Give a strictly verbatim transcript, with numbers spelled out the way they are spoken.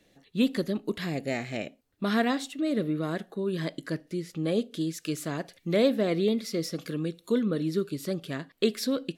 ये कदम उठाया गया है। महाराष्ट्र में रविवार को यहाँ इकतीस नए केस के साथ नए वेरिएंट से संक्रमित कुल मरीजों की संख्या एक सौ